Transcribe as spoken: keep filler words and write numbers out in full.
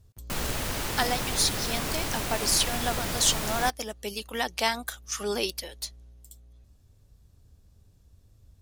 Al año siguiente apareció en la banda sonora de la película Gang Related.